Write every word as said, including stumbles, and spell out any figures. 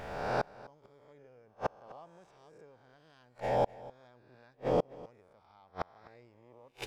ต้องค่อยๆเดินเพราะเมื่อเช้าเจอพนักงานโรงแรมคุณนะเดี๋ยวเดี๋ยวพาไปมีรถ